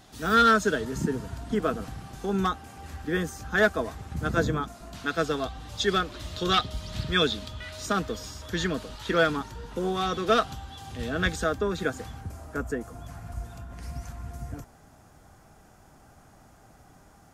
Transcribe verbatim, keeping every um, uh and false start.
ななじゅうなな世代ベストイレブン、キーパーから本間、ディフェンス早川、中島、中澤、中盤戸田、明神、サントス、藤本、広山、フォワードが、えー、柳沢と平瀬、ガッツエイコ。